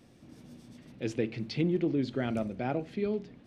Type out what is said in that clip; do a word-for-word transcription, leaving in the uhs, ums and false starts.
As they continue to lose ground on the battlefield,